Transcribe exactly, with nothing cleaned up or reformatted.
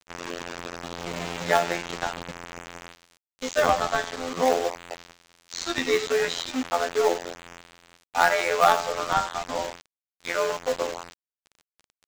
やべきなんで、実際私の脳、すべてそういう進化の情報、あるいはその中のいろんなことが